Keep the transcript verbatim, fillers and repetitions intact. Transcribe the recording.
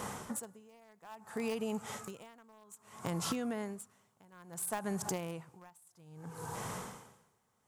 of the air, God creating the animals and humans, and on the seventh day resting.